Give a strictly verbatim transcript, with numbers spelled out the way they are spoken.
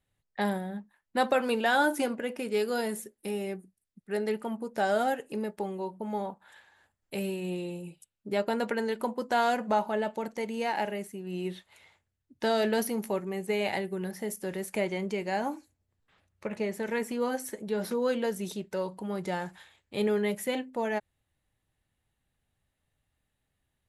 Ah, no, por mi lado, siempre que llego es eh, prender el computador y me pongo como, eh, ya cuando prendo el computador, bajo a la portería a recibir todos los informes de algunos gestores que hayan llegado, porque esos recibos yo subo y los digito como ya en un Excel por